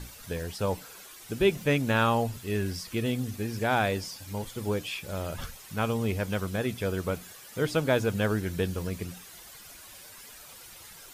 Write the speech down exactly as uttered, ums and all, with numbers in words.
there. So the big thing now is getting these guys, most of which uh, not only have never met each other, but there are some guys that have never even been to Lincoln